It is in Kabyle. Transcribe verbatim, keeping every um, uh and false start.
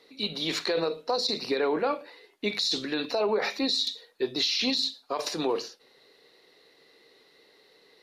i d-yefkan aṭas i tegrawla i yesbellen tarwiḥt-is d cci-s ɣef tmurt.